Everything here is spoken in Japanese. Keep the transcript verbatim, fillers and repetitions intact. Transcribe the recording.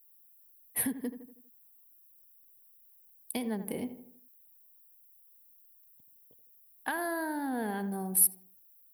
え、なんて？ああー、あの、ス